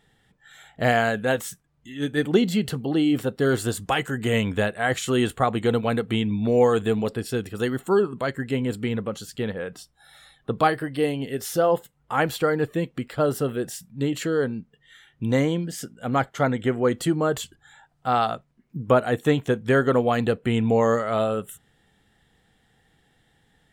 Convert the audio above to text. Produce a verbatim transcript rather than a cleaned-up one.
And that's it, it leads you to believe that there's this biker gang that actually is probably going to wind up being more than what they said, because they refer to the biker gang as being a bunch of skinheads. The biker gang itself, I'm starting to think, because of its nature and names, I'm not trying to give away too much, uh, but I think that they're going to wind up being more of